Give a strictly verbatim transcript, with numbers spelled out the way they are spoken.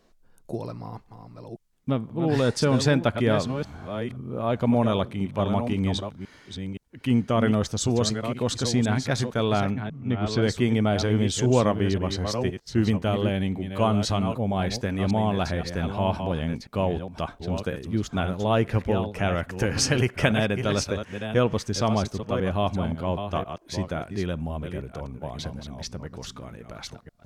kuolemaa maameluun. Mä luulen, että se on sen takia aika monellakin varmaan Kingin, King-tarinoista suosikki, koska siinähän käsitellään niin kuin kingimäisen hyvin suoraviivaisesti, hyvin tälleen niin kuin kansanomaisten ja maanläheisten hahmojen kautta. Semmoista just näitä likable characters, eli näiden tällaisten helposti samaistuttavien hahmojen kautta sitä dilemmaa, mikä nyt on vaan semmoinen, mistä me koskaan ei päästä.